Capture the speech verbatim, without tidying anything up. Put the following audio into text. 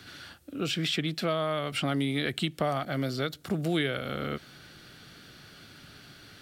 Rzeczywiście Litwa, przynajmniej ekipa M S Z próbuje